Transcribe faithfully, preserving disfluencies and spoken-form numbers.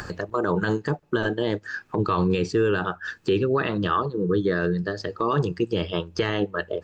người ta bắt đầu nâng cấp lên đó em, không còn ngày xưa là chỉ có quán ăn nhỏ, nhưng mà bây giờ người ta sẽ có những cái nhà hàng chay mà đẹp